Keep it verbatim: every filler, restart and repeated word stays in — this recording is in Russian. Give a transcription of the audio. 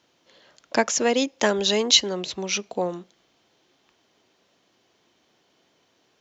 как сварить там женщинам с мужиком